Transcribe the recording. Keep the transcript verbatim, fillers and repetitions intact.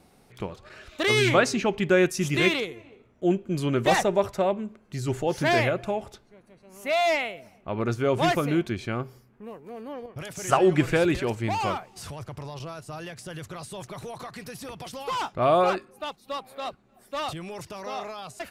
Dort. Also ich weiß nicht, ob die da jetzt hier direkt unten so eine Wasserwacht haben, die sofort hinterher taucht. Aber das wäre auf jeden Fall nötig, ja. Sau gefährlich auf jeden Fall. Da.